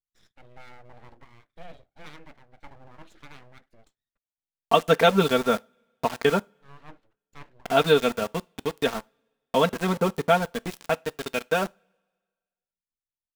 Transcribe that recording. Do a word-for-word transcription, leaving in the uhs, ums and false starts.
قصدك قبل الغردقه صح كده؟ قبل الغردقه. بص بص يا عم، هو انت زي ما انت قلت فعلا مفيش حد في الغردقه